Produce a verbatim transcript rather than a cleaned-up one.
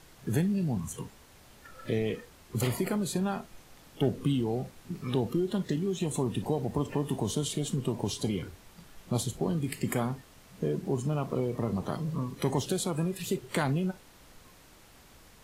δεν είναι μόνο αυτό. Ε, βρεθήκαμε σε ένα τοπίο, το οποίο ήταν τελείως διαφορετικό από πρώτο πρώτο του είκοσι τέσσερα σχέση με το είκοσι τρία. Να σας πω ενδεικτικά ε, ορισμένα ε, πράγματα. Mm. Το είκοσι τέσσερα δεν έτρεχε κανένα